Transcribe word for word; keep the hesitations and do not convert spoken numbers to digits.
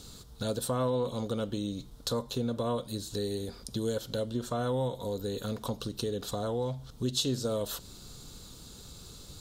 Now the firewall I'm going to be talking about is the U F W firewall, or the uncomplicated firewall, which is of